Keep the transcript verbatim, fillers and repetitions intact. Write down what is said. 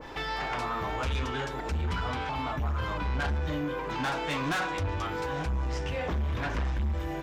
Uh, where you live or where you come from, I want to know nothing, nothing, nothing. You understand? I'm scared. Nothing.